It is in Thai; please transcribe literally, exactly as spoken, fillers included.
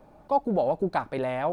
ก็กูบอกว่ากูกักไปแล้ว